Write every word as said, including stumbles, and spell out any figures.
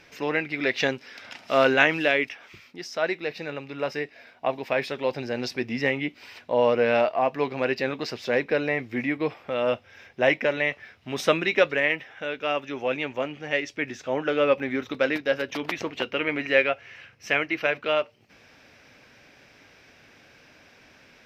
फ्लोरेंट की collection, limelight, ये सारी कलेक्शन अल्हम्दुलिल्लाह से आपको five star cloth and designers पे दी जाएंगी। और आप लोग हमारे चैनल को सब्सक्राइब कर लें, वीडियो को लाइक कर लें। मुसम्मरी का ब्रांड का जो वॉल्यूम वन है इस पर डिस्काउंट लगा हुआ, अपने व्यूअर्स को पहले भी बताया था, चौबीस सौ पचहत्तर में मिल जाएगा। सेवेंटी फाइव का